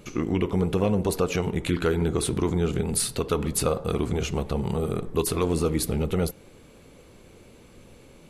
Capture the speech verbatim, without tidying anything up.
udokumentowaną postacią i kilka innych osób również, więc ta tablica również ma tam docelowo zawisnąć. Natomiast